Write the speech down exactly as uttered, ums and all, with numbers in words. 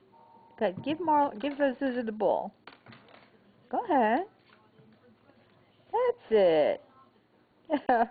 Okay, give Mar give Zuzu the ball. Go ahead. That's it.